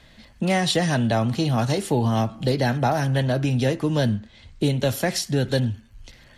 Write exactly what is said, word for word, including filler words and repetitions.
Nga sẽ hành động khi họ thấy phù hợp để đảm bảo an ninh ở biên giới của mình, Interfax đưa tin.